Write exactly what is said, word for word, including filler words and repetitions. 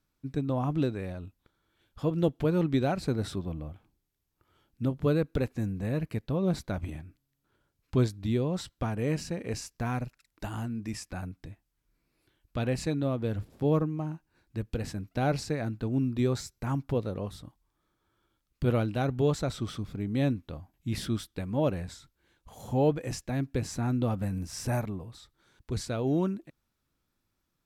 no hable de él. Job no puede olvidarse de su dolor. No puede pretender que todo está bien, pues Dios parece estar tan distante. Parece no haber forma de presentarse ante un Dios tan poderoso. Pero al dar voz a su sufrimiento y sus temores, Job está empezando a vencerlos, pues aún